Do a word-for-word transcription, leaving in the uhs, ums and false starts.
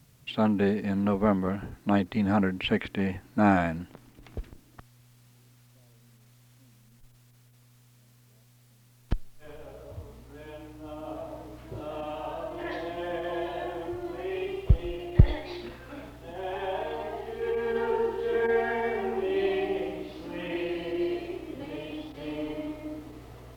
Sunday in November nineteen sixty-nine.